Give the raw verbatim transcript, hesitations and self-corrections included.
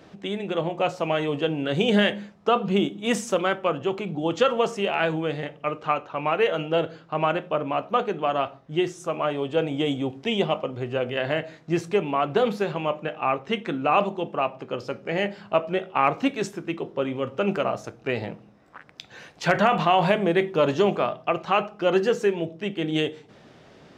तीन ग्रहों का समायोजन नहीं है, तब भी इस समय पर जो कि गोचरवश ये आए हुए हैं, अर्थात हमारे अंदर हमारे परमात्मा के द्वारा ये समायोजन, ये युक्ति यहाँ पर भेजा गया है, जिसके माध्यम से हम अपने आर्थिक लाभ को प्राप्त कर सकते हैं, अपने आर्थिक स्थिति को परिवर्तन करा सकते हैं। छठा भाव है मेरे कर्जों का, अर्थात कर्ज से मुक्ति के लिए